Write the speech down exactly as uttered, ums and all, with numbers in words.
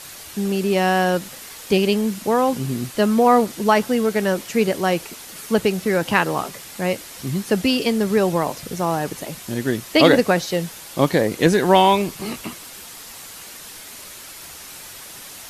media dating world, mm-hmm. the more likely we're going to treat it like flipping through a catalog, right? Mm-hmm. So be in the real world is all I would say. I agree. Thank okay. you for the question. Okay. Is it wrong